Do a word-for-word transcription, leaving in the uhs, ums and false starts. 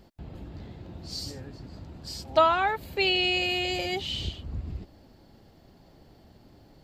Yeah, this is starfish.